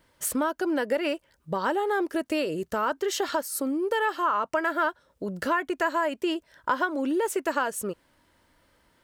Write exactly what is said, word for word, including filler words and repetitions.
अस्माकं नगरे बालानां कृते एतादृशः सुन्दरः आपणः उद्घाटितः इति अहम् उल्लसितः अस्मि।